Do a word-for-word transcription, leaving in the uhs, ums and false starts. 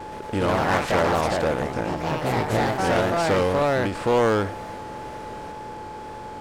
you know, after I lost everything. Okay, exactly. So before